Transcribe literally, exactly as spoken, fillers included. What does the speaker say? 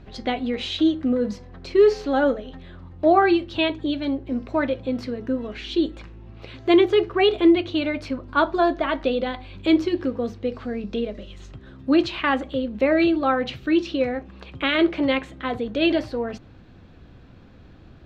so that your sheet moves too slowly, or you can't even import it into a Google Sheet, then it's a great indicator to upload that data into Google's BigQuery database, which has a very large free tier and connects as a data source